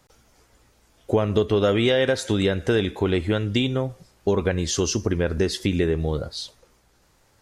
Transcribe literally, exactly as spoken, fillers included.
Cuando todavía era estudiante del Colegio Andino, organizó su primer desfile de modas.